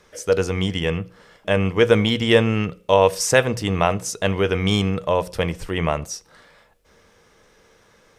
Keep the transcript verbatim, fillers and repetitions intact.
That is a median. And with a median of seventeen months and with a mean of twenty-three months.